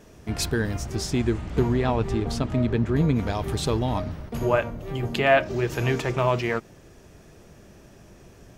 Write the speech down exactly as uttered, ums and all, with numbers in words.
experience to see the, the reality of something you've been dreaming about for so long. What you get with a new technology